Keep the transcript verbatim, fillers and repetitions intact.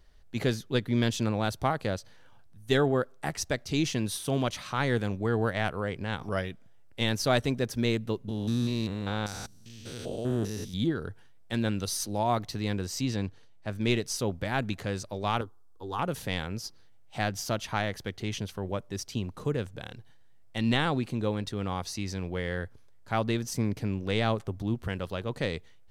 Because like we mentioned on the last podcast, there were expectations so much higher than where we're at right now. Right. And so I think that's made the whole year and then the slog to the end of the season have made it so bad because a lot of a lot of fans had such high expectations for what this team could have been. And now we can go into an off season where Kyle Davidson can lay out the blueprint of like, okay,